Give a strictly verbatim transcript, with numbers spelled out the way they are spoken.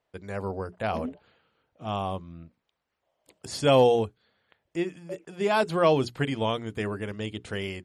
that never worked out. Um, so it, the odds were always pretty long that they were going to make a trade